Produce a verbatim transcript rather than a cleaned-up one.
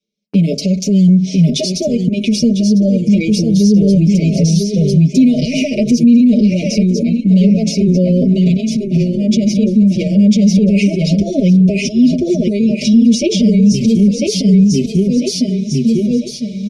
You know, talk to them, you know, just to like make yourself visible, make yourself visible, as we think, as, as we, you know, I had, at this meeting that we went to, I went to the meeting from Vienna, Chancellor from Vienna, Chancellor, I had people, like, people, like, great conversations, conversations, conversations, conversations.